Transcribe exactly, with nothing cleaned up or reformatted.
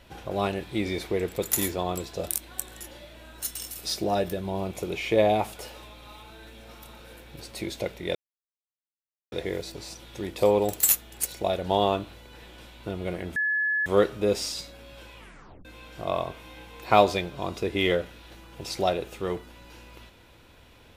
align it. Easiest way to put these on is to slide them onto the shaft. There's two stuck together here, so it's three total. Slide them on. Then I'm going to invert this uh, housing onto here and slide it through.